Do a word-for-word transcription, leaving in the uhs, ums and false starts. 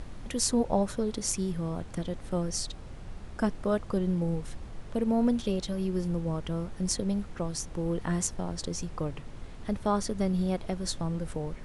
It was so awful to see her that at first Cuthbert couldn't move, but a moment later he was in the water and swimming across the pool as fast as he could, and faster than he had ever swum before.